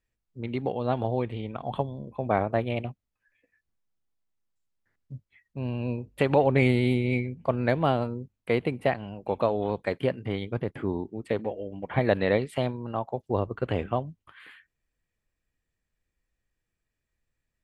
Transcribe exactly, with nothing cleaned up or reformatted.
Mình đi bộ ra mồ hôi thì nó cũng không không vào tai nghe đâu. Ừm, chạy bộ thì còn nếu mà cái tình trạng của cậu cải thiện thì có thể thử chạy bộ một hai lần để đấy xem nó có phù hợp với cơ thể không.